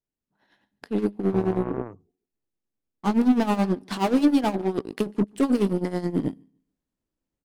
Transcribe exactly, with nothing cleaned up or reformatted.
그리고 아. 아니면 다윈이라고 이렇게 북쪽에 있는